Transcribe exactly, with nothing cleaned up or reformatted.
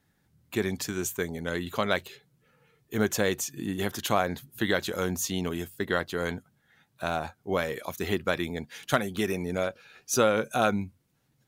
get into this thing. You know, you can't like imitate. You have to try and figure out your own scene, or you figure out your own uh, way after headbutting and trying to get in. You know, so um,